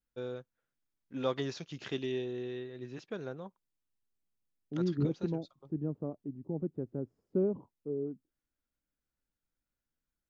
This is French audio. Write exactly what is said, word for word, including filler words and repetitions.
euh, l'organisation qui crée les, les espionnes, là, non? Un Oui, truc comme ça, si je me exactement, souviens pas. c'est bien ça. Et du coup, en fait, il y a sa sœur, euh,